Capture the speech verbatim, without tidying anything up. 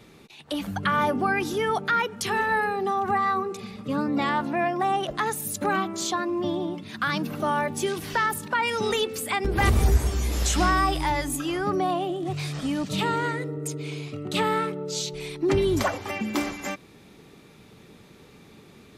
If I were you, I'd turn around. You'll never lay a scratch on me. I'm far too fast by leaps and bounds. Try as you may, you can't catch me.